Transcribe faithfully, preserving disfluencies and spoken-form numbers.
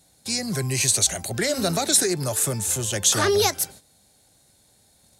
Gehen, wenn nicht, ist das kein Problem. Dann wartest du eben noch fünf, sechs Jahre. Komm jetzt!